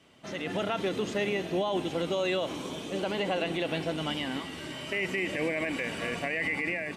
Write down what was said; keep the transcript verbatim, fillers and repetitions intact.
Serie, fue rápido tu serie, tu auto sobre todo, digo, eso también te deja tranquilo pensando mañana, ¿no? Sí, sí, seguramente. Eh, sabía que quería